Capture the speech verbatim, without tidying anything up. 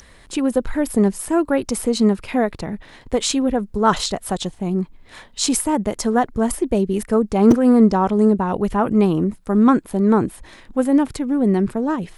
She was a person of so great decision of character that she would have blushed at such a thing. She said that to let blessed babies go dangling and dawdling about without name for months and months was enough to ruin them for life.